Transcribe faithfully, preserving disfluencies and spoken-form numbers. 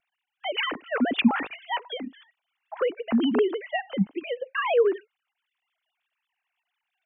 I got so much more acceptance. Quick, immediate acceptance because I was...